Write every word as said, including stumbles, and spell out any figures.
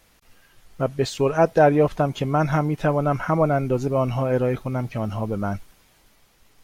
و به سرعت دریافتم که من هم میتوانم همان اندازه به آنها ارائه کنم که آنها به من.